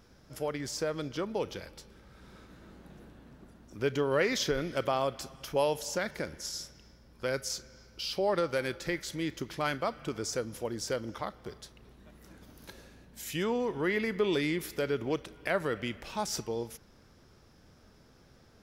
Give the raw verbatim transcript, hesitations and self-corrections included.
forty-seven jumbo jet. The duration, about twelve seconds. That's shorter than it takes me to climb up to the seven forty-seven cockpit. Few really believed that it would ever be possible